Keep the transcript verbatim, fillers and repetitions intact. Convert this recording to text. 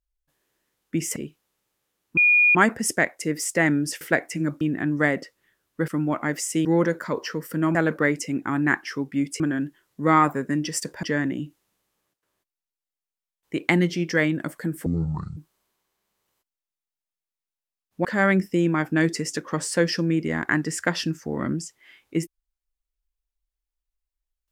B C. My perspective stems reflecting a green and red from what I've seen broader cultural phenomena celebrating our natural beauty rather than just a journey. The energy drain of conforming. One recurring theme I've noticed across social media and discussion forums is